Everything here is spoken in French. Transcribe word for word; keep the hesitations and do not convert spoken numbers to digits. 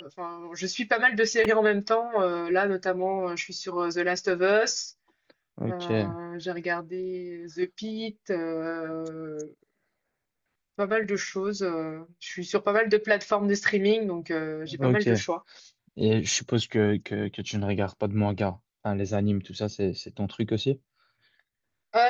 Enfin, je suis pas mal de séries en même temps. Euh, là, notamment, euh, je suis sur euh, The Last of Us. Ok. Euh, j'ai regardé The Pitt. Euh, pas mal de choses. Euh, je suis sur pas mal de plateformes de streaming, donc euh, j'ai pas mal Ok. de choix. Et je suppose que, que, que tu ne regardes pas de manga. Enfin, les animes, tout ça, c'est, c'est ton truc aussi? Euh,